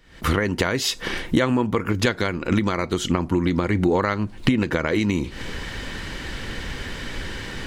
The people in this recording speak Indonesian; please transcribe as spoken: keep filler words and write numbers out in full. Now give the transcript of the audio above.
franchise yang mempekerjakan lima ratus enam puluh lima ribu orang di negara ini.